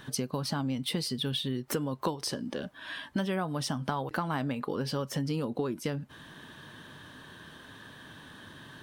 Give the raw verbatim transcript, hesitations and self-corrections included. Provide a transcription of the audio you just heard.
结构下面确实就是这么构成的。那就让我想到我刚来美国的时候曾经有过一件